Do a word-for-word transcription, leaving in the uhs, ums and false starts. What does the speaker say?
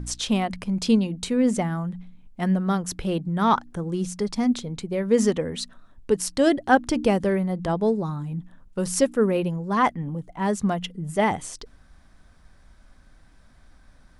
His chant continued to resound, and the monks paid not the least attention to their visitors, but stood up together in a double line, vociferating Latin with as much zest